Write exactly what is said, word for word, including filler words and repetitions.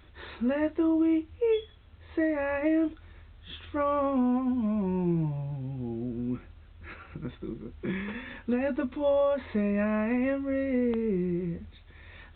Let the weak say I am strong. That's stupid. Let the poor say I am rich.